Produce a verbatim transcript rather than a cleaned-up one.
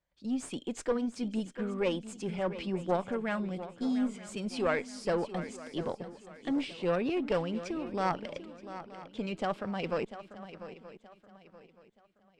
You see, it's going to be great to help you walk around with ease since you are so unstable. I'm sure you're going to love it. Can you tell from my voice?